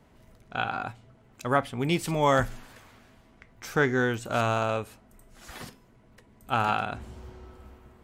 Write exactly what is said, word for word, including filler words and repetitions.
uh, eruption. We need some more triggers of uh,